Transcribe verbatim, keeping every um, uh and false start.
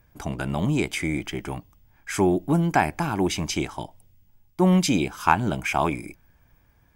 统的农业区域之中，属温带大陆性气候，冬季寒冷少雨。